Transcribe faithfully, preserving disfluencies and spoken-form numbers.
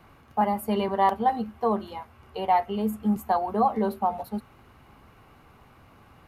Para celebrar la victoria, Heracles instauró los famosos